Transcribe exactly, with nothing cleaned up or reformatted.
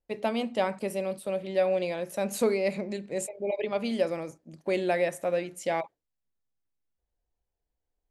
Perfettamente, anche se non sono figlia unica, nel senso che del- essendo la prima figlia sono s- quella che è stata viziata.